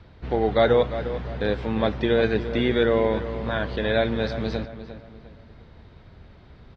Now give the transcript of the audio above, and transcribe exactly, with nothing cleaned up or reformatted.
Un poco caro, eh, fue un mal tiro desde el tee, pero nada, en general me, me sentí